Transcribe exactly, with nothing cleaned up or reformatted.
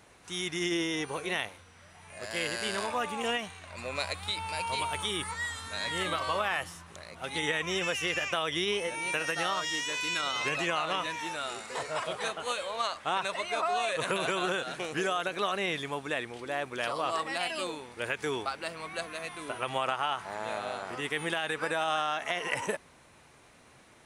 Ti di bawah Inai. Okey, Siti nama apa jenis ni? Muhammad Akif, Mak Akif. Muhammad Akif. Ni Mak Bawas. Okey, yang ni masih tak tahu lagi. Tak tanya. Okey, jantina. Jantina lah. Jantina. Pekal perut, Mamak. Kena pekal perut. Bila nak keluar ni? lima bulan, lima bulan, bulan apa? Bulan satu. Bulan satu. empat belas, lima belas, bulan satu. Tak lama dah. Jadi kami lah daripada